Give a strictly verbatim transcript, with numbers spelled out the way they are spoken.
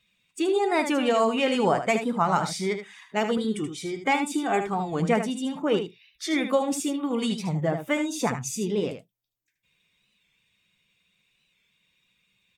今天呢，就由月丽我代替黄老师来为您主持单亲儿童文教基金会志工心路历程的分享系列。